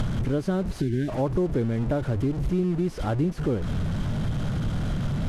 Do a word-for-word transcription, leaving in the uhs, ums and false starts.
प्रसाद सगळे ऑटो पेमेंटा खातीर तीन दीस आदींच कळय.